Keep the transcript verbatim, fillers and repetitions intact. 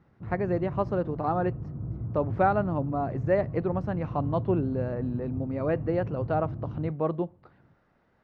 حاجه زي دي حصلت واتعملت. طب وفعلا هم ازاي قدروا مثلا يحنطوا المومياوات ديت؟ لو تعرف التحنيط برضو